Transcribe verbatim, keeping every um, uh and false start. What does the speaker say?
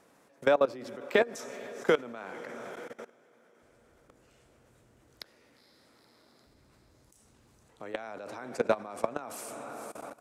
wel eens iets bekend kunnen maken. Nou ja, dat hangt er dan maar vanaf.